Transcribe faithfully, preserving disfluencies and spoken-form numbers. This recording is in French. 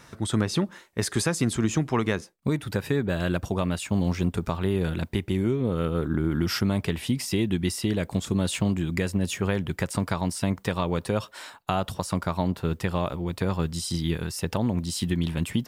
consommation. Est-ce que ça, c'est une solution pour le gaz ? Oui, tout à fait. Bah, la programmation dont je viens de te parler, la P P E, euh, le, le chemin qu'elle fixe, c'est de baisser la consommation du gaz naturel de quatre cent quarante-cinq térawattheures à trois cent quarante térawattheures d'ici sept ans, donc d'ici deux mille vingt-huit.